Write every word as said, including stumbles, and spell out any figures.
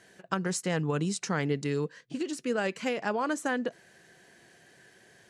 understand what he's trying to do. He could just be like, hey, I want to send